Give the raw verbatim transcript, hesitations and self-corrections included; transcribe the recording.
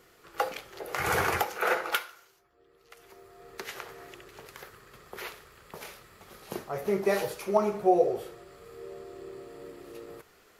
I think that was twenty pulls.